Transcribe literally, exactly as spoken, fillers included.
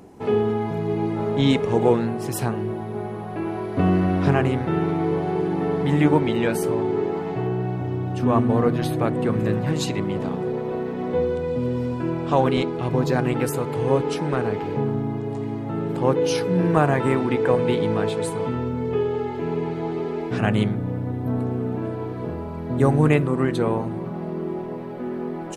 이 버거운 세상, 하나님, 밀리고 밀려서 주와 멀어질 수밖에 없는 현실입니다. 하오니 아버지 하나님께서 더 충만하게, 더 충만하게 우리 가운데 임하셔서 하나님, 영혼의 노를 저어